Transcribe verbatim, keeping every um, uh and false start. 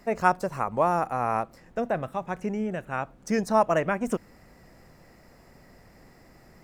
ใช่ครับจะถามว่าตั้งแต่มาเข้าพักที่นี่นะครับชื่นชอบอะไรมากที่สุด